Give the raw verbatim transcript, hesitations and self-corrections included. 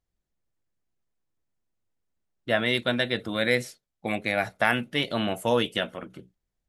Ya me di cuenta que tú eres como que bastante homofóbica, porque